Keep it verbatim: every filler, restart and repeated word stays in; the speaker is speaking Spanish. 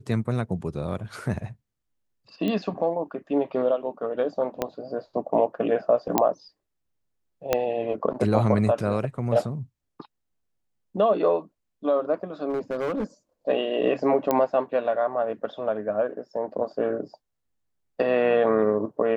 tiempo en la computadora. Sí, supongo que tiene que ver algo que ver eso, entonces esto como que les hace más eh, con- ¿Y de los comportarse de esa administradores cómo manera. son? No, yo, la verdad que los administradores eh, es mucho más amplia la gama de personalidades, entonces, eh, pues